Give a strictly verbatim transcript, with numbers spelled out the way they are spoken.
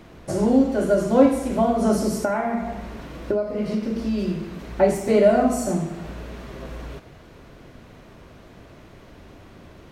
Das lutas, das noites que vão nos assustar, eu acredito que a esperança